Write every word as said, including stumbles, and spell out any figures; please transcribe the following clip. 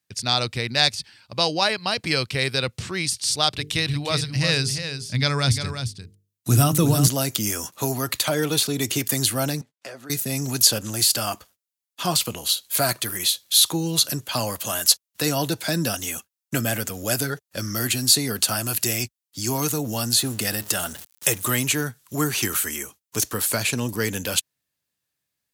It's not okay. Next, about why it might be okay that a priest slapped a kid who, kid wasn't, who his wasn't his and got arrested. And got arrested. Without the Without ones like you, who work tirelessly to keep things running, everything would suddenly stop. Hospitals, factories, schools, and power plants, they all depend on you. No matter the weather, emergency, or time of day, you're the ones who get it done. At Grainger, we're here for you with professional-grade industrial